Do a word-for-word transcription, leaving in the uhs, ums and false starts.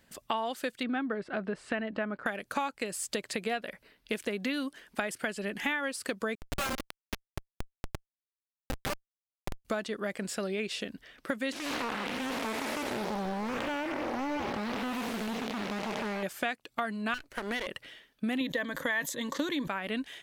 If all fifty members of the Senate Democratic Caucus stick together. If they do, Vice President Harris could break budget reconciliation provision effect are not permitted. Many Democrats, including Biden,